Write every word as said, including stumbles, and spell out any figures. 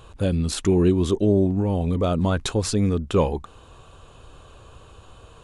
Then the story was all wrong about my tossing the dog.